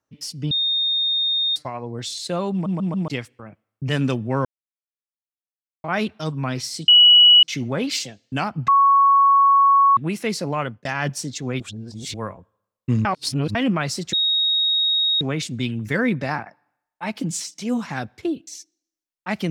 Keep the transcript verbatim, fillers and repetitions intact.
makes being followers so much different than the world. In spite of my situation, not we face a lot of bad situations in this world. Mm-hmm. Now, in spite of my situation being very bad, I can still have peace. I can